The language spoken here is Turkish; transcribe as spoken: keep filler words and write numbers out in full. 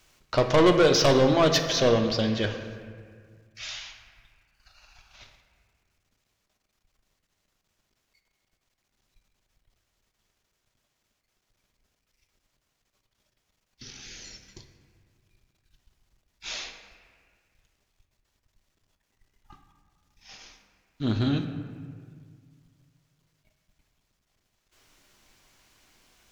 Kapalı bir salon mu, açık bir salon mu sence? Hı hı.